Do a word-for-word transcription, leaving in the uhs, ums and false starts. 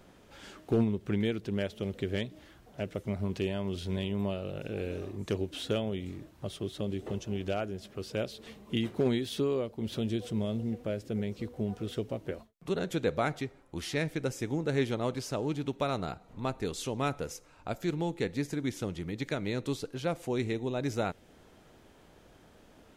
como no primeiro trimestre do ano que vem, né, para que nós não tenhamos nenhuma é, interrupção e uma solução de continuidade nesse processo. E, com isso, a Comissão de Direitos Humanos me parece também que cumpre o seu papel. Durante o debate, o chefe da segunda Regional de Saúde do Paraná, Matheus Chomatas, afirmou que a distribuição de medicamentos já foi regularizada.